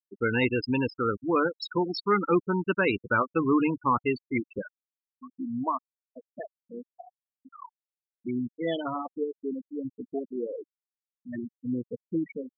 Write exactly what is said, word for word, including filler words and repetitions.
Grenada's Minister of Works calls for an open debate about the ruling party's future. We must accept this. The three and a half years been a support years, and it is a crucial